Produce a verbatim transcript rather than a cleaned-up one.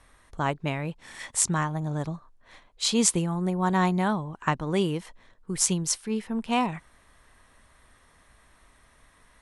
replied Mary, smiling a little. "She's the only one I know, I believe, who seems free from care."